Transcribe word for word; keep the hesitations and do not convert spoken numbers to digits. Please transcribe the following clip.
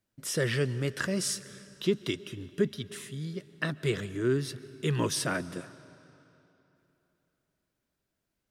sa jeune maîtresse, qui était une petite fille impérieuse et maussade.